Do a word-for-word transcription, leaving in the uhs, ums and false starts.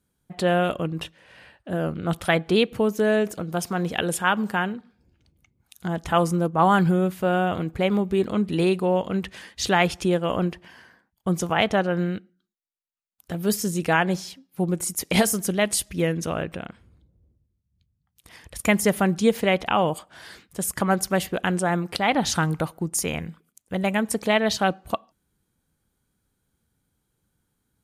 und äh, noch drei D Puzzles und was man nicht alles haben kann. Äh, tausende Bauernhöfe und Playmobil und Lego und Schleichtiere und, und so weiter, dann, dann wüsste sie gar nicht, womit sie zuerst und zuletzt spielen sollte. Das kennst du ja von dir vielleicht auch. Das kann man zum Beispiel an seinem Kleiderschrank doch gut sehen. Wenn der ganze Kleiderschrank